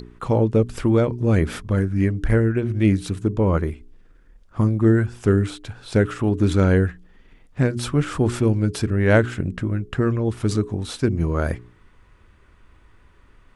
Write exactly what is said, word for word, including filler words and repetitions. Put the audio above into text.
called up throughout life by the imperative needs of the body, hunger, thirst, sexual desire, hence wish fulfillments in reaction to internal physical stimuli.